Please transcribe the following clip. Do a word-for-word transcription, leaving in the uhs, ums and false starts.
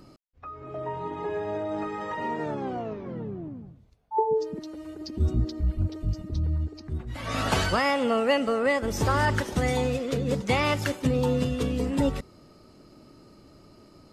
When marimba rhythms start to play, dance with me. Make